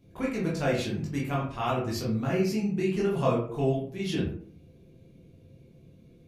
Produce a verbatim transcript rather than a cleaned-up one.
Quick invitation to become part of this amazing beacon of hope called Vision.